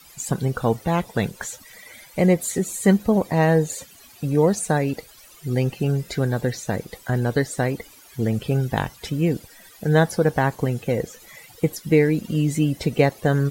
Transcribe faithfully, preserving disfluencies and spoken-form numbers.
something called backlinks. And it's as simple as your site linking to another site, another site linking back to you. And that's what a backlink is. It's very easy to get them